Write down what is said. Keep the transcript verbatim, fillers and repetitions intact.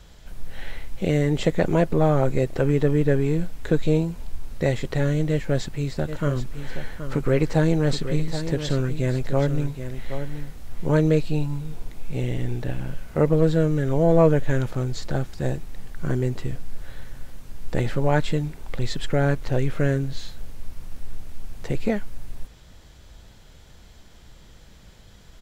And check out my blog at w w w dot cooking dash italian dash recipes dot com for great Italian recipes, tips on organic gardening, winemaking, and uh, herbalism, and all other kind of fun stuff that I'm into. Thanks for watching. Please subscribe, tell your friends. Take care.